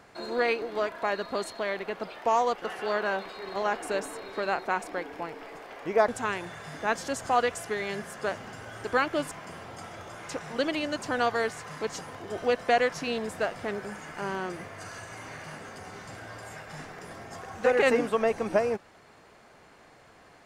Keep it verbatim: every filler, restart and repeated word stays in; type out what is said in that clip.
Great look by the post player to get the ball up the floor to Alexis for that fast break point. You got time. That's just called experience, but the Broncos t limiting the turnovers, which with better teams that can um, better that can, teams will make them pay.